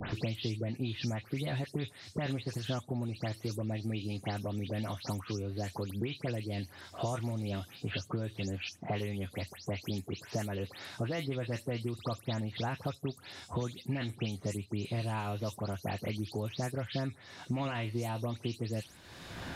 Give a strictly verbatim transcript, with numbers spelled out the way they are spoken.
tevékenységben is megfigyelhető, természetesen a kommunikációban meg még inkább, amiben azt hangsúlyozzák, hogy béke legyen, harmónia és a kölcsönös előnyöket tekintik szem előtt. Az Egy övezet egy út kapcsán is láthattuk, hogy nem kényszeríti rá az akaratát egyik országra sem. Malajziában kétezer